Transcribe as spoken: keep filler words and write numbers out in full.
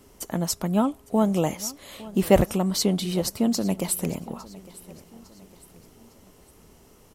en espanyol o anglès i fer reclamacions i gestions en aquesta llengua.